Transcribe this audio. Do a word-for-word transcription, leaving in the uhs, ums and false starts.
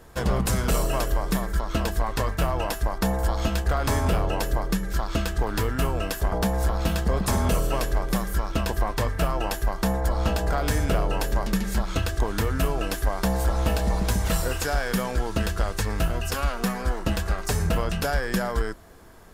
But die, Yahweh.